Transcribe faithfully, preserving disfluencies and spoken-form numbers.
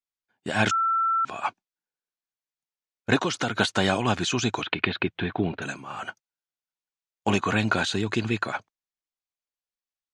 ja ärsyttävää. Rikostarkastaja Olavi Susikoski keskittyi kuuntelemaan. Oliko renkaissa jokin vika?